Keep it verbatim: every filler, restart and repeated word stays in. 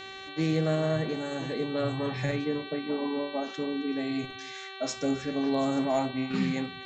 لا إله إلا هو الحي القيوم وأتوب إليه. أستغفر الله العظيم.